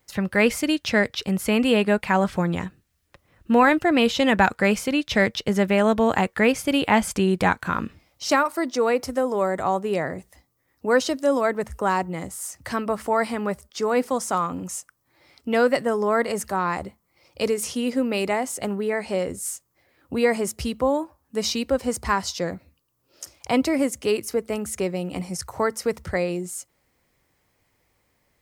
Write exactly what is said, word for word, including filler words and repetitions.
from Grace City Church in San Diego, California. More information about Grace City Church is available at grace city s d dot com. Shout for joy to the Lord, all the earth. Worship the Lord with gladness. Come before him with joyful songs. Know that the Lord is God. It is he who made us, and we are his. We are his people, the sheep of his pasture. Enter his gates with thanksgiving and his courts with praise.